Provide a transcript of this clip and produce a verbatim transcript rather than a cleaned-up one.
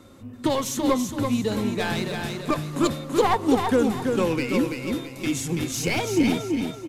Tos l'empirangaire, però, però trobo que en Caliu és un geni.